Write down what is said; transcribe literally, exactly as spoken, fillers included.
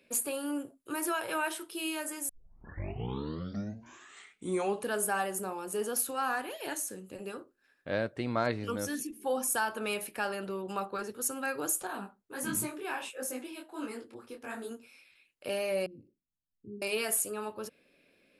Mas tem, mas eu, eu acho que às vezes em outras áreas não. Às vezes a sua área é essa, entendeu? É, tem Você imagens, não né? precisa se forçar também a ficar lendo uma coisa que você não vai gostar. Mas eu sempre acho, eu sempre recomendo, porque pra mim ler assim é uma coisa.